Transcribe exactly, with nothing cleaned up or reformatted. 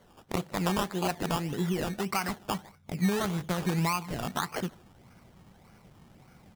että minäkin ylläpidon yhden tukan, että, että mulla on tosi maagea taksi.